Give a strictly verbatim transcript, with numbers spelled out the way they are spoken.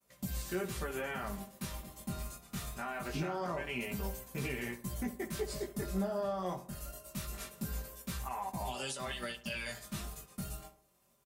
Good for them. Now I have a shot no. from any angle. No. Oh, there's Artie right there.